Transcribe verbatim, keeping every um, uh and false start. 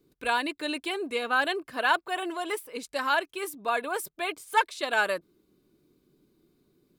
پرٛانہِ قلعہٕ کٮ۪ن دیوارن خراب كرن وٲلس اشتہار كِس باڈوَس پیٚٹھ سخ شرارتھ۔